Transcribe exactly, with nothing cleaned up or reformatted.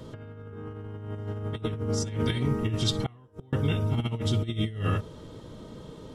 Again, same thing. You're just power coordinate, uh, which would be your